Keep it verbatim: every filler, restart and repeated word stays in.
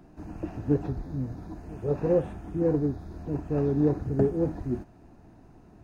Значит, вопрос первый сначала некоторые общие